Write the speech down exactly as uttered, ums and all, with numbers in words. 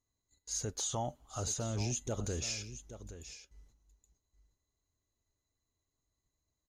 sept cents à Saint-Just-d'Ardèche